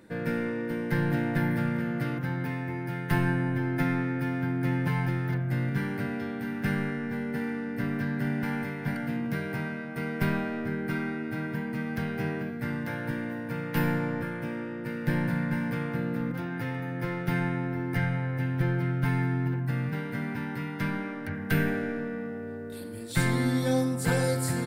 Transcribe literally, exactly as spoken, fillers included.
天边夕阳再次